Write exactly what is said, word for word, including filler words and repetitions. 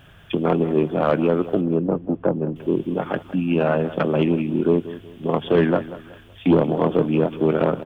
Es una necesaria, recomienda justamente las actividades al aire libre, no hacerlas si vamos a salir afuera